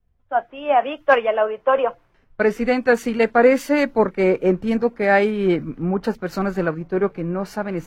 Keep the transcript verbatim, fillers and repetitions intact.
A ti, a Víctor y al auditorio. Presidenta, si le parece, porque entiendo que hay muchas personas del auditorio que no saben